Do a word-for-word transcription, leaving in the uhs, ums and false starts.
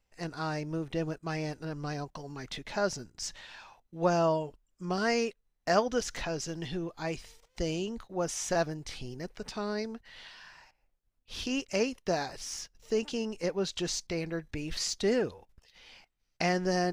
and I moved in with my aunt and my uncle and my two cousins. Well, my eldest cousin, who I think was seventeen at the time, he ate this thinking it was just standard beef stew. And then